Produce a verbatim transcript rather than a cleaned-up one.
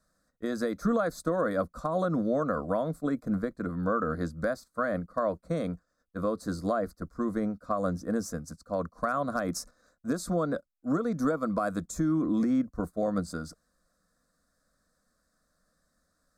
is a true-life story of Colin Warner, wrongfully convicted of murder. His best friend, Carl King, devotes his life to proving Colin's innocence. It's called Crown Heights. This one really driven by the two lead performances.